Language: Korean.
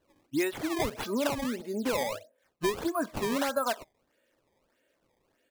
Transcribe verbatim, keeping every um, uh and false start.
예수님을 증언하는 일인데 내 꿈을 증언하다가